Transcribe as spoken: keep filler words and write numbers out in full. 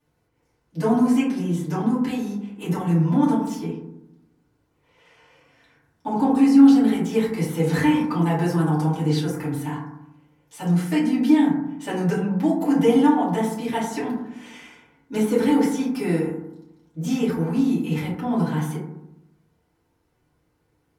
dans nos églises, dans nos pays et dans le monde entier. En conclusion, j'aimerais dire que c'est vrai qu'on a besoin d'entendre des choses comme ça. Ça nous fait du bien, ça nous donne beaucoup d'élan, d'inspiration. Mais c'est vrai aussi que dire oui et répondre à cette